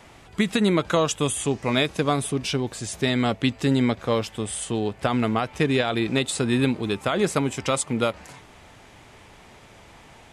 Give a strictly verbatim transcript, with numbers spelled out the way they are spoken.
Pitanjima kao što su planete van sunčevog sistema, pitanjima kao što su tamna materija, ali neću sad idem u detalje, samo ću časkom da